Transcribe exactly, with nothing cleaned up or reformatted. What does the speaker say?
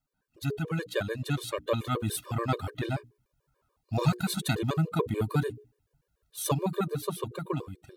ଯେତେବେଳେ ଚ୍ୟାଲେଞ୍ଜର ସଟଲର ବିସ୍ଫୋରଣ ଘଟିଲା, ମହାକାଶଚାରୀମାନଙ୍କ ବିୟୋଗରେ ସମଗ୍ର ଦେଶ ଶୋକାକୁଳ ହୋଇଥିଲା।